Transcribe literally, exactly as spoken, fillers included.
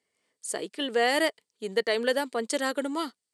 Cycle வேற இந்த டைம்ல தான் பஞ்சர் ஆகணுமா?